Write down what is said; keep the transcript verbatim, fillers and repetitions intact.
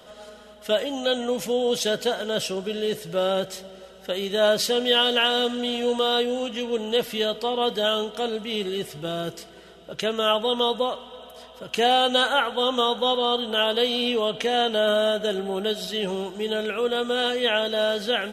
فإن النفوس تأنس بالإثبات، فإذا سمع العامي ما يوجب النفي طرد عن قلبه الإثبات، فكما أعظم ض... فكان أعظم ضرر عليه، وكان هذا المنزه من العلماء على زعم